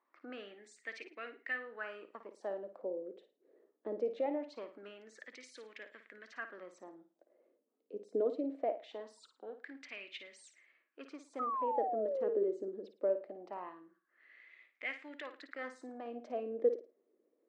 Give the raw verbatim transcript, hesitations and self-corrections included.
means that it won't go away of its own accord, and degenerative means a disorder of the metabolism. It's not infectious or contagious, it is simply that the metabolism has broken down. Therefore, Doctor Gerson maintained that